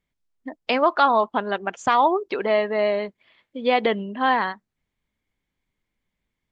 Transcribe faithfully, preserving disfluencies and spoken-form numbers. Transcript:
Em có coi một phần Lật Mặt sáu, chủ đề về gia đình thôi à.